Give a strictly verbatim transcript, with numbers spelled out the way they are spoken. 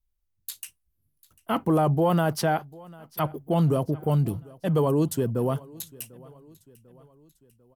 Apụl abụọ na-acha akwụkwọ ndụ akwụkwọ ndụ ebewara otu ebewa.